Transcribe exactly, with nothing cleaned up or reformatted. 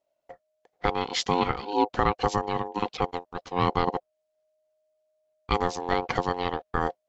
Hani işte ya iyi para kazanıyorum diye kendimi motive ederdim. En azından kazanıyorum falan.